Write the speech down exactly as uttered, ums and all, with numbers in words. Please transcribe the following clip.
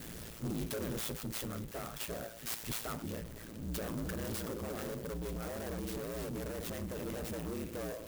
unito nelle sue funzionalità, cioè più stabile. Già non capisco qual è il problema ora di, di recente che ha seguito